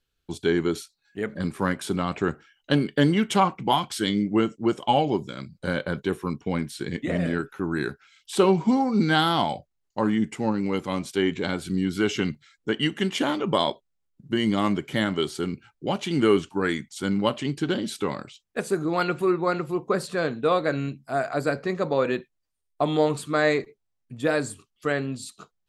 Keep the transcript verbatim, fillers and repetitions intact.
Davis, yep. and Frank Sinatra. And and you talked boxing with, with all of them at, at different points in, yeah. in your career. So who now are you touring with on stage as a musician that you can chat about being on the canvas and watching those greats and watching today's stars? That's a wonderful, wonderful question, Doug. And uh, as I think about it, amongst my jazz friends,